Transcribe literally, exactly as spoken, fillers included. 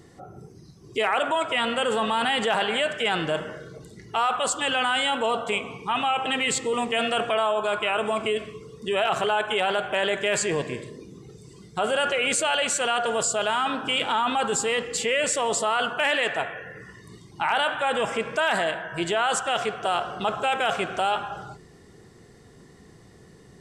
कि अरबों के अंदर ज़माने जahलियत के अंदर आपस में लड़ाइयाँ बहुत थीं। हम आपने भी स्कूलों के अंदर पढ़ा होगा कि अरबों की जो है अखलाकी हालत पहले कैसी होती थी। हज़रत ईसा अलैहिस्सलातु वस्सलाम की आमद से छः सौ साल पहले तक अरब का जो ख़ित्ता है, हिजाज़ का ख़ित्ता, मक्का का ख़ित्ता,